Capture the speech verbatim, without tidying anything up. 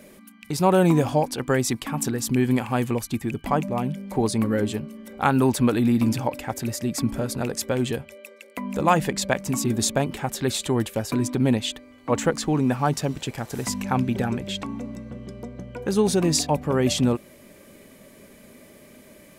It's not only the hot abrasive catalyst moving at high velocity through the pipeline causing erosion, and ultimately leading to hot catalyst leaks and personnel exposure. The life expectancy of the spent catalyst storage vessel is diminished, while trucks hauling the high temperature catalyst can be damaged. There's also this operational